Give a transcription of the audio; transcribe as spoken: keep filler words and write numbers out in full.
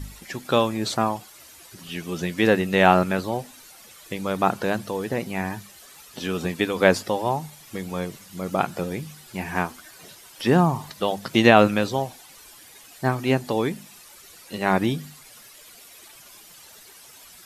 Chúc câu như sau. Je vous invite à dîner à la maison. Mình mời bạn tới ăn tối tại nhà. Je vous invite au restaurant. Mình mời mời bạn tới nhà hàng. Viens donc dîner à la maison. Nào đi ăn tối. Nhà đi.